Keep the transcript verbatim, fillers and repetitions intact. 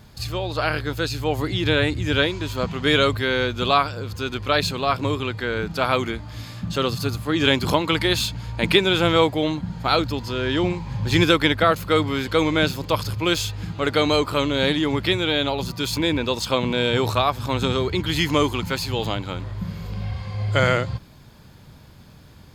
Het festival is eigenlijk een festival voor iedereen, iedereen. Dus wij proberen ook de, laag, de, de prijs zo laag mogelijk te houden, zodat het voor iedereen toegankelijk is. En kinderen zijn welkom, van oud tot uh, jong. We zien het ook in de kaartverkopen, er komen mensen van tachtig plus, maar er komen ook gewoon uh, hele jonge kinderen en alles ertussenin. En dat is gewoon uh, heel gaaf, gewoon zo, zo inclusief mogelijk festival zijn gewoon. Uh.